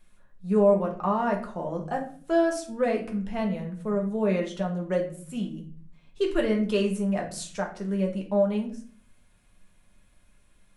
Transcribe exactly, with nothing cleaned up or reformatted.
You're what I call a first-rate companion for a voyage down the Red Sea," he put in, gazing abstractedly at the awnings.